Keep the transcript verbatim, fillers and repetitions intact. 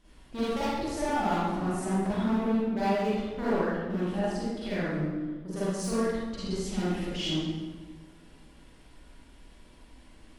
The effective set-off on some Bahami ragged horde of infested caribou was of a sort to discount fiction.